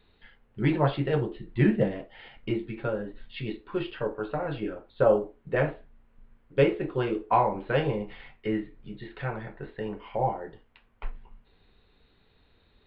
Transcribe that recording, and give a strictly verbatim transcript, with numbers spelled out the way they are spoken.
The reason why she's able to do that is because she has pushed her Presagio. So that's basically all I'm saying, is you just kind of have to sing hard.